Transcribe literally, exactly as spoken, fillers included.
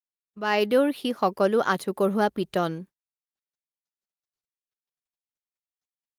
বাইদেউৰ সি সকলো আঁঠু কঢ়োৱা পিটন